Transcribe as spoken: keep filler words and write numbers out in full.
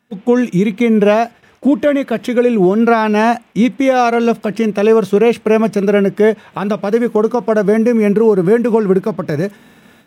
க்குள் இருக்கின்ற கூட்டணி கட்சிகளில் ஒன்றான இபிஆர்எல்எஃப் கட்சியின் தலைவர் சுரேஷ் பிரேமச்சந்திரனுக்கு அந்த பதவி கொடுக்கப்பட வேண்டும் என்று ஒரு வேண்டுகோள் விடுக்கப்பட்டது.